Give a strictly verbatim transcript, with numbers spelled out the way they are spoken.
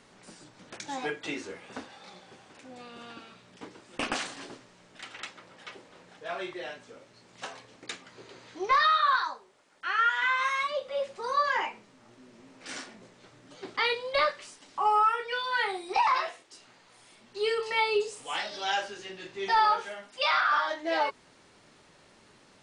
Strip teaser. Nah. Belly dancer. No! I before. And next on your left, you may see wine glasses in the dishwasher. The